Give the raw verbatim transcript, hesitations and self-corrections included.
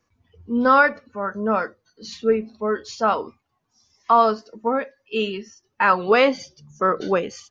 North for north, south for south, east for east, and west for west.